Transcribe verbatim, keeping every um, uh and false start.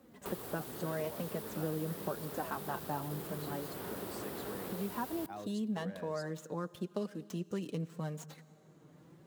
success story. I think it's really important to have that balance in life. Do you have any key mentors or people who deeply influenced